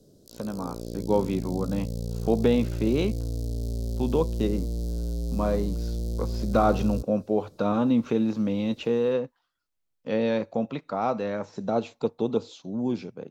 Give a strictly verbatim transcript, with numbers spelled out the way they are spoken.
Cinemático, igual virou, né? Se for bem feito, tudo ok. Mas a cidade não comportando, infelizmente, é, é complicado. É, a cidade fica toda suja, velho.